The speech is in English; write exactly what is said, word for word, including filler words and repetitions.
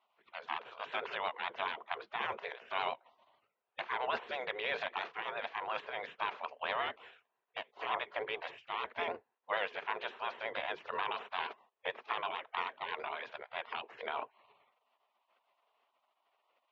Because that's essentially what my job comes down to. So if I'm listening to music, I find that if I'm listening to stuff with lyrics, it kind of can be distracting. Whereas if I'm just listening to instrumental stuff, it's kind of like background noise and it helps, you know.